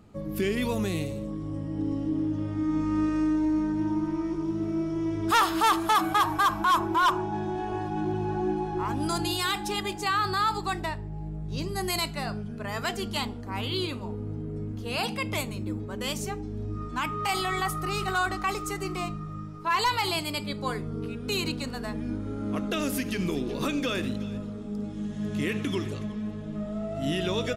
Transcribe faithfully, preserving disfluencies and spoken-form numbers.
ദൈവമേ, അന്നു നീ ആക്ഷേപിച്ച ആ നാവ് കൊണ്ട് ഇന്ന് നിനക്ക് പ്രവചിക്കാൻ കഴിയുമോ? കേൾക്കട്ടെ നിന്റെ ഉപദേശം. നട്ടെല്ലുള്ള സ്ത്രീകളോട് കളിച്ചതിന്റെ ഫലമല്ലേ നിനക്കിപ്പോൾ കിട്ടിയിരിക്കുന്നത്? അട്ടഹസിക്കുന്നു അഹങ്കാരി. കേട്ടുകൊള്ളുക, ഈ ലോക